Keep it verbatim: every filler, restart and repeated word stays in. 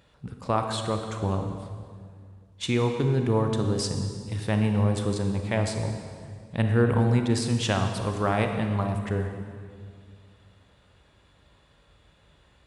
The clock struck twelve. She opened the door to listen if any noise was in the castle, and heard only distant shouts of riot and laughter.